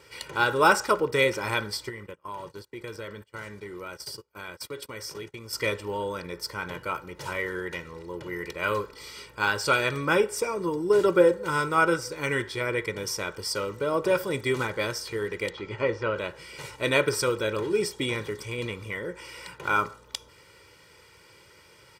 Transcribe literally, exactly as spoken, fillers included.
Uh, the last couple days I haven't streamed at all, just because I've been trying to uh, uh, switch my sleeping schedule, and it's kind of got me tired and a little weirded out. Uh, so I might sound a little bit uh, not as energetic in this episode, but I'll definitely do my best here to get you guys out a, an episode that'll at least be entertaining here. Uh,